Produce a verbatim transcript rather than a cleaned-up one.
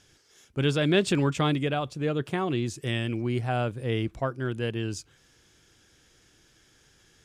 But as I mentioned, we're trying to get out to the other counties, and we have a partner that is